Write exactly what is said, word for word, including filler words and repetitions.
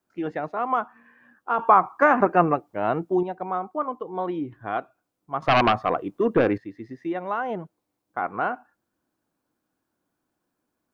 skills yang sama. Apakah rekan-rekan punya kemampuan untuk melihat masalah-masalah itu dari sisi-sisi yang lain? Karena